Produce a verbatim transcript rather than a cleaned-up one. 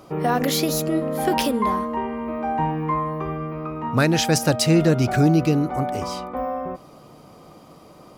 Hörgeschichten für Kinder. Meine Schwester Tilda, die Königin und ich.